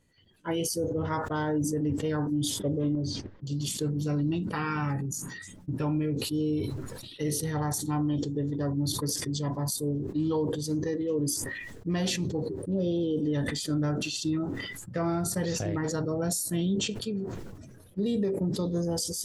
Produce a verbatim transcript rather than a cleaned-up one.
Aí esse outro rapaz, ele tem alguns problemas de distúrbios alimentares, então meio que esse relacionamento, devido a algumas coisas que ele já passou em outros anteriores, mexe um pouco com ele, a questão da autoestima. Então é uma série assim, mais adolescente que lida com todas essas